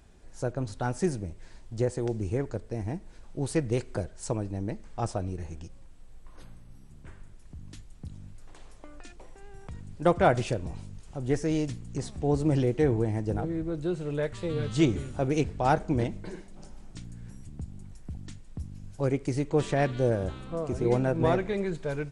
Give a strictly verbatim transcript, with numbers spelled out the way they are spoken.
Circumstances में जैसे वो बिहेव करते हैं उसे देखकर समझने में आसानी रहेगी। डॉक्टर आर डी शर्मा, अब जैसे ये इस पोज में लेटे हुए हैं जनाब, जस्ट रिलैक्सिंग जी, अब एक पार्क में और एक किसी को शायद किसी ओनर ने मार्किंग इज